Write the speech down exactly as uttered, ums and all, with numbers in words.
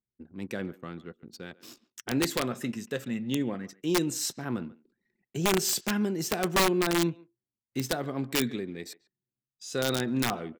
I mean, Game of Thrones reference there. And this one, I think, is definitely a new one. It's Ian Spammon. Ian Spammon, is that a real name? Is that? A, I'm Googling this. Surname? No.